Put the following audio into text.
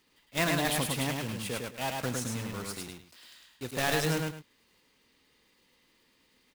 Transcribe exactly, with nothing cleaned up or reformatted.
and a national championship at Princeton University. If that isn't